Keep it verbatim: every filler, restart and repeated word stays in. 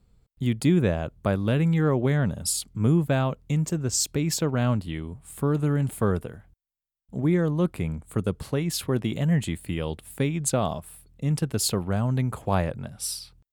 You do that by letting your awareness move out into the space around you further and further. We are looking for the place where the energy field fades off into the surrounding quietness.